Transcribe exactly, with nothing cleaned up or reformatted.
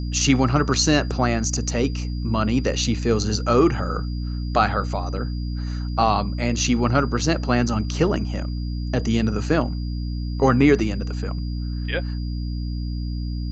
she one hundred percent plans to take money that she feels is owed her by her father, um, and she one hundred percent plans on killing him at the end of the film, or near the end of the film. Yeah.